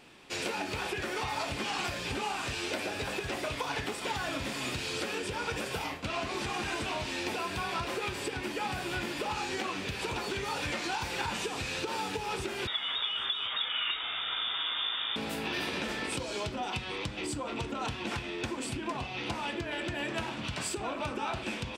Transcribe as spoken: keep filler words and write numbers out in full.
Sormadan, sormadan, kuş gibi aynı eline sormadan.